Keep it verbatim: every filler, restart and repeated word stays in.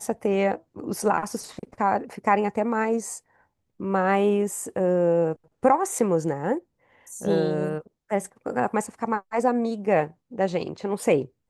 a ter os laços ficar, ficarem até mais, mais uh, próximos, né? Sim. Uh, parece que ela começa a ficar mais amiga da gente, eu não sei.